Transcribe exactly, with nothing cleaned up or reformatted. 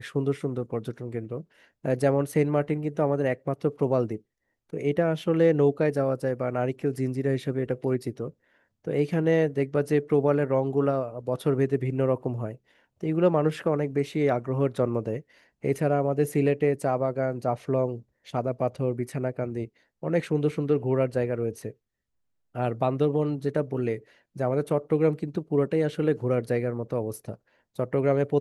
সুন্দর, সুন্দর পর্যটন কেন্দ্র। আহ, যেমন সেন্ট মার্টিন কিন্তু আমাদের একমাত্র প্রবাল দ্বীপ। তো এটা আসলে নৌকায় যাওয়া যায় বা নারিকেল জিঞ্জিরা হিসেবে এটা পরিচিত। তো এইখানে দেখবা যে প্রবালের রংগুলা বছর ভেদে ভিন্ন রকম হয়। তো এগুলো মানুষকে অনেক বেশি আগ্রহের জন্ম দেয়। এছাড়া আমাদের সিলেটে চা বাগান, জাফলং, সাদা পাথর, বিছানাকান্দি অনেক সুন্দর সুন্দর ঘোরার জায়গা রয়েছে। আর বান্দরবন যেটা বললে, যে আমাদের চট্টগ্রাম কিন্তু পুরোটাই আসলে ঘোরার জায়গার মতো অবস্থা। চট্টগ্রামে